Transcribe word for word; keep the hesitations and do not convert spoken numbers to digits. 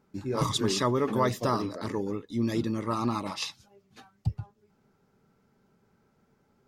Achos mae llawer o gwaith dal ar ôl i'w wneud yn y rhan arall.